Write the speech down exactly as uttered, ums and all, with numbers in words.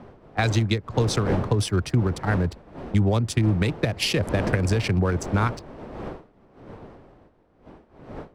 as you get closer and closer to retirement, you want to make that shift, that transition where it's not